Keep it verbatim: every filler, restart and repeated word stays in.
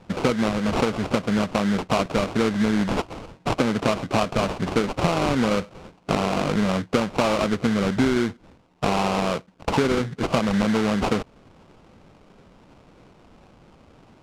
plug my, my social something up on this Pod Talk. For those of you who stumbled across the Pod Talk for the first time, or uh, you know, don't follow everything that I do, uh, Twitter is probably my number one social